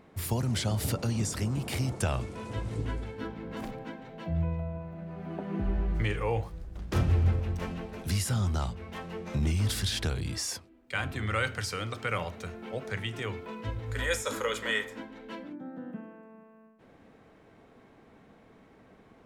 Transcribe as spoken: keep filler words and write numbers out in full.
Vor dem Arbeiten euer Ringekit an? Wir auch. Visana. Wir verstehen uns. Gerne beraten wir euch persönlich beraten, auch per Video. Grüß dich, Frau Schmid.